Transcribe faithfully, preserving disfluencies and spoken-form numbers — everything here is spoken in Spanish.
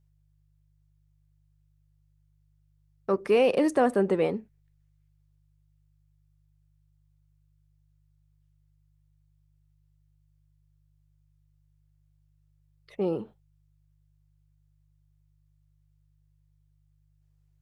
Ok, eso está bastante bien. Sí.